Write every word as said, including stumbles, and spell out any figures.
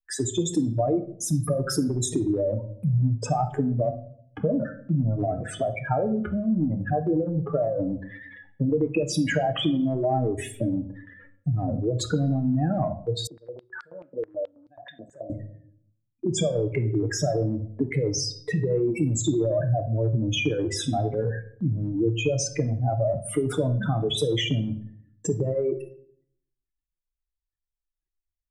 So it's just invite some folks into the studio and talk to them about prayer in their life. Like, how are you praying? And how do you learn to pray? And when did it get some traction in their life? And uh, what's going on now? What's currently going on? That kind of thing. It's always going to be exciting because today in the studio I have Morgan and Sherry Snyder. And we're just going to have a free-flowing conversation today.